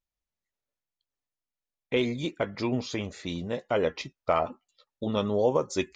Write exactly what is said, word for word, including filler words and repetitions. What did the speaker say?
Egli aggiunse infine alla città una nuova zecchina.